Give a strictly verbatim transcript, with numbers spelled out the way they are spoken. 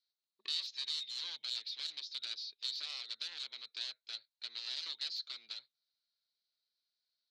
Eesti riigi juubeliks valmistudes ei saa aga tähelepanuta jätta ka meie elukeskkonda.